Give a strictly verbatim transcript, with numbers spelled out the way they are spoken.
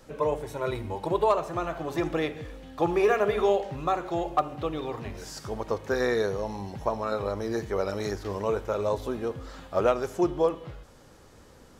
El profesionalismo, como todas las semanas, como siempre, con mi gran amigo Marco Antonio Gornés. ¿Cómo está usted, don Juan Manuel Ramírez? Que para mí es un honor estar al lado suyo, hablar de fútbol.